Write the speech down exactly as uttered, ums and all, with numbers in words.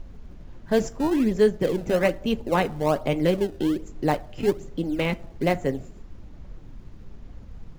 Her school uses the interactive whiteboard and learning aids like cubes in math lessons.